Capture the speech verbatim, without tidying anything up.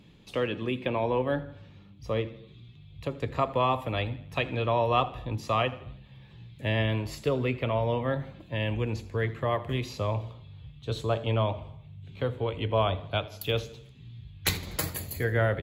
started leaking all over. So I took the cup off and I tightened it all up inside, and still leaking all over and wouldn't spray properly. So just let you know, be careful what you buy. That's just pure garbage.